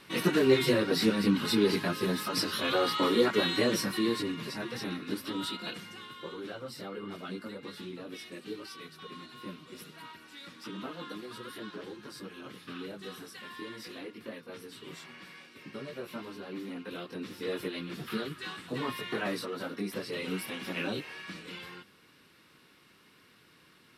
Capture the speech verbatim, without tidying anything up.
Esta tendencia de versiones imposibles y canciones falsas generadas podría plantear desafíos interesantes en la industria musical. Por un lado, se abre un abanico de posibilidades creativas y de experimentación artística. Sin embargo, también surgen preguntas sobre la originalidad de estas canciones y la ética detrás de su uso. ¿Dónde trazamos la línea entre la autenticidad y la imitación? ¿Cómo afectará eso a los artistas y a la industria en general?